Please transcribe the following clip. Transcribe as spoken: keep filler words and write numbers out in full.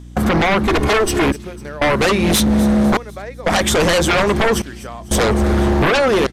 Aftermarket upholstery to put in their R Vs. Winnebago actually has their own upholstery shop. So really